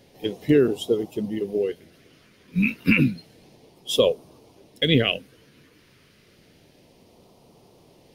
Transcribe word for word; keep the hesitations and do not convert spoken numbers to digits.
it appears that it can be avoided. So, anyhow,